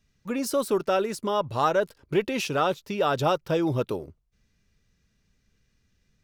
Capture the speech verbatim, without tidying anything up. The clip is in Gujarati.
ઓગણીસસો સુડતાલીસમાં ભારત બ્રિટિશ રાજથી આઝાદ થયું હતું.